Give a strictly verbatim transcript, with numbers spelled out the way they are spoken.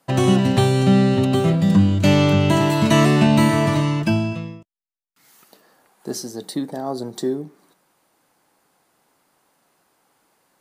This is a two thousand two